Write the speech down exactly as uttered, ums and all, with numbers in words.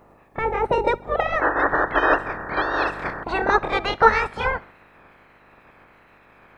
Pas assez de couleurs. Je manque de décoration.